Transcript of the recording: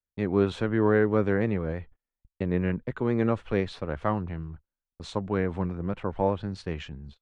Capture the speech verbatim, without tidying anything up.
It was February weather anyway, and in an echoing enough place that I found him, the subway of one of the metropolitan stations.